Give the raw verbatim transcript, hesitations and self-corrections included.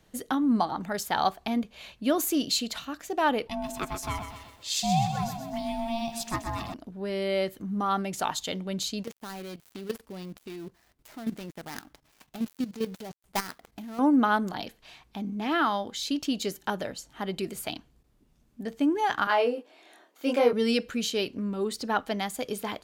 is a mom herself, and you'll see she talks about it in this episode. She was really struggling with mom exhaustion when she decided she was going to turn things around. And she did just that in her own mom life. And now she teaches others how to do the same. The thing that I think I really appreciate most about Vanessa is that